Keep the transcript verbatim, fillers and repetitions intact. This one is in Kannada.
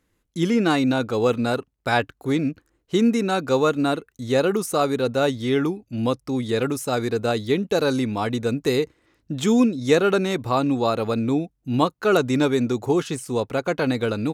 ಇಲಿನಾಯ್ನ ಗವರ್ನರ್ ಪ್ಯಾಟ್ ಕ್ವಿನ್, ಹಿಂದಿನ ಗವರ್ನರ್ ಎರಡು ಸಾವಿರದ ಏಳು ಮತ್ತು ಎರಡು ಸಾವಿರದ ಎಂಟರಲ್ಲಿ ಮಾಡಿದಂತೆ, ಜೂನ್ ಎರಡನೇ ಭಾನುವಾರವನ್ನು ಮಕ್ಕಳ ದಿನವೆಂದು ಘೋಷಿಸುವ ಪ್ರಕಟಣೆಗಳನ್ನು